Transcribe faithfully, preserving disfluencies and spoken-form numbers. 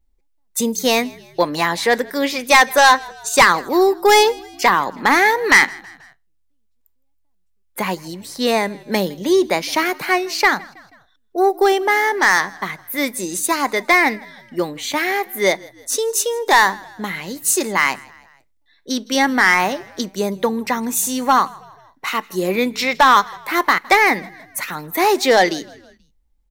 今天我们要说的故事叫做《小乌龟找妈妈》。在一片美丽的沙滩上，乌龟妈妈把自己下的蛋用沙子轻轻地埋起来，一边埋一边东张西望，怕别人知道她把蛋藏在这里。